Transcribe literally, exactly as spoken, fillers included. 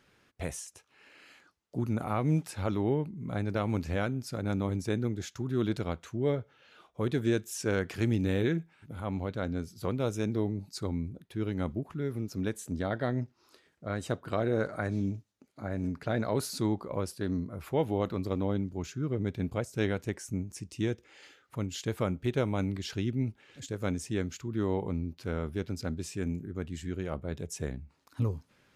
Pest. Guten Abend, hallo meine Damen und Herren zu einer neuen Sendung des Studio Literatur. Heute wird's äh, kriminell. Wir haben heute eine Sondersendung zum Thüringer Buchlöwen, zum letzten Jahrgang. Äh, ich habe gerade einen, einen kleinen Auszug aus dem Vorwort unserer neuen Broschüre mit den Preisträgertexten zitiert, von Stefan Petermann geschrieben. Stefan ist hier im Studio und äh, wird uns ein bisschen über die Juryarbeit erzählen. Hallo.